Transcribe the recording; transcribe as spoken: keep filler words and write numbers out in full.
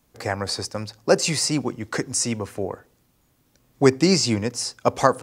camera systems lets you see what you couldn't see before. With these units, apart